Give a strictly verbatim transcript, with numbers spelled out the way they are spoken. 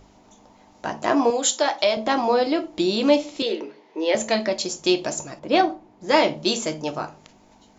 Потому что это мой любимый фильм. Несколько частей посмотрел, завис от него.